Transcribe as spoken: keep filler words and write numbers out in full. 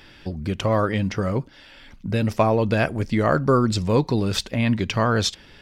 guitar intro. Then followed that with Yardbirds vocalist and guitarist